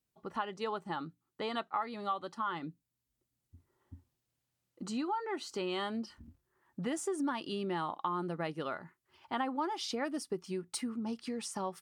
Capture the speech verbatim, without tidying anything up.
with how to deal with him. They end up arguing all the time. Do you understand? This is my email on the regular, and I want to share this with you to make yourself